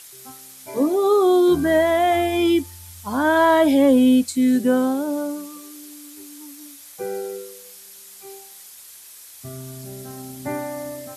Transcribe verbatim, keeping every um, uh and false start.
Oh, babe, I hate to go.